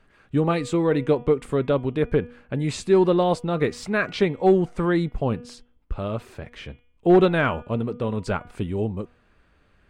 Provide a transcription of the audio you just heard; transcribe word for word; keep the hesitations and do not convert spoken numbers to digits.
Your mate's already got booked for a double dipping, and you steal the last nugget, snatching all three points. Perfection. Order now on the McDonald's app for your Mc...